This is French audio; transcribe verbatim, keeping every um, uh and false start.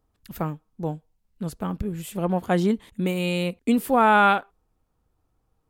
Enfin, bon, non, c'est pas un peu, je suis vraiment fragile. Mais une fois